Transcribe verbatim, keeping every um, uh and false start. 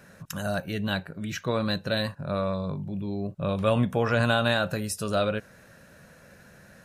Jednak výškové metre budú veľmi požehnané a takisto záverečné